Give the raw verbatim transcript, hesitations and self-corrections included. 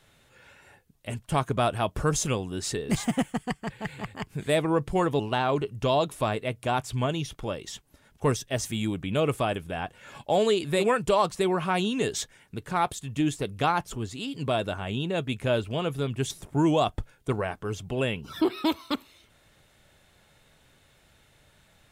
And talk about how personal this is. They have a report of a loud dogfight at Got Money's place. Of course, S V U would be notified of that. Only they weren't dogs, they were hyenas. And the cops deduced that Gotts was eaten by the hyena because one of them just threw up the rapper's bling.